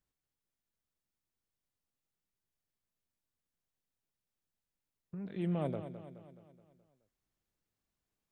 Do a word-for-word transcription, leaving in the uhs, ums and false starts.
Hı, İmalat.